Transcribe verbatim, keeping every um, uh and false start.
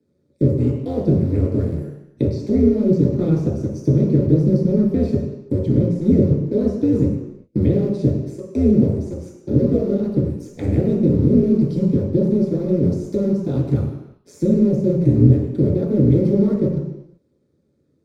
With the ultimate no-brainer, it streamlines your processes to make your business more efficient, which makes you less busy. Mail checks, invoices, legal documents, and everything you need to keep your business running with Stamps dot com. Seamlessly connect with every major marketplace.